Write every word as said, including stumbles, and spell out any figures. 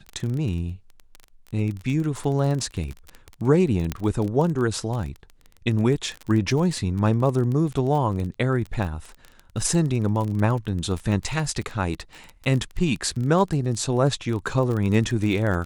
to me a beautiful landscape, radiant with a wondrous light, in which, rejoicing, my mother moved along an airy path, ascending among mountains of fantastic height, and peaks melting in celestial coloring into the air,